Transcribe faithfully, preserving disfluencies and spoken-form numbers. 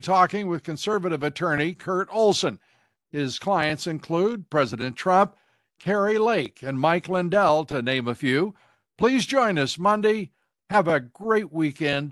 talking with conservative attorney Kurt Olson. His clients include President Trump, Kari Lake, and Mike Lindell, to name a few. Please join us Monday. Have a great weekend.